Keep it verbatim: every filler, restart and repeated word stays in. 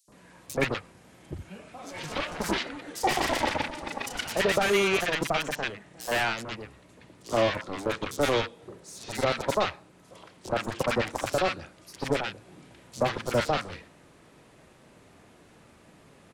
Bye bro. Eh, di bali, ano, di pa ang kasal eh. Kaya, ano din. Oo, kapag. Pero, sigurado ka ba? Kaya gusto ka dyan pakasarad. Sigurado. Bakit pa nasama eh?